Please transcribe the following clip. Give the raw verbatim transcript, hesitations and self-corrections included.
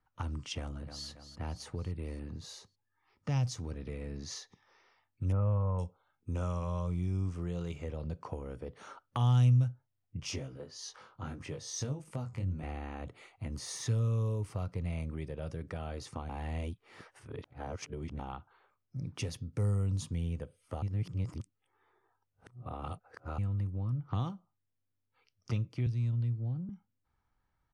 I'm jealous. That's what it is. That's what it is. No, no, you've really hit on the core of it. I'm jealous. I'm just so fucking mad and so fucking angry that other guys find I it just burns me the fuck. Uh, the only one, huh? Think you're the only one?